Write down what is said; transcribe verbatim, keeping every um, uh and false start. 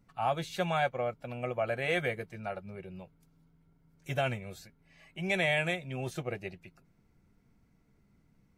ആവശ്യമായ പ്രവർത്തനങ്ങൾ വളരെ വേഗത്തിൽ നടന്നു വരുന്നു. ഇതാണ് ന്യൂസ്. ഇങ്ങനെയാണ് ന്യൂസ് പ്രചരിപ്പിക്കുന്നത്.